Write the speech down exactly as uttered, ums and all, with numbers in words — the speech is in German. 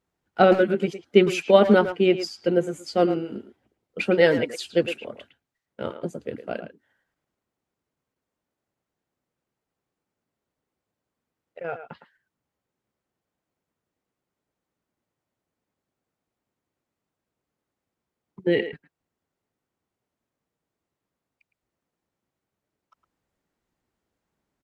Aber wenn man wirklich dem Sport nachgeht, dann ist es schon, schon eher ein Extremsport. Ja, das auf jeden Fall. Ja. Nee.